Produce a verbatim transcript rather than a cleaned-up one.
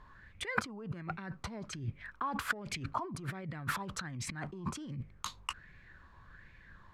twenty wey dem add thirty add forty come divide am five times na eighteen.